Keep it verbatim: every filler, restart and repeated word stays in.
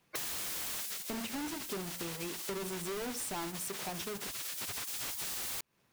In terms of game theory, it is a zero-sum sequential game.